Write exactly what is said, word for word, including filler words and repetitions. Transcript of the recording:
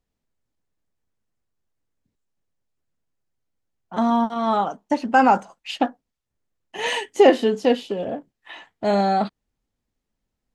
啊，但是斑马头上，确实确实，嗯，